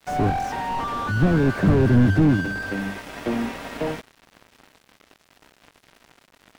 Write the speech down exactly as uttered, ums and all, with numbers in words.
It's very cold indeed.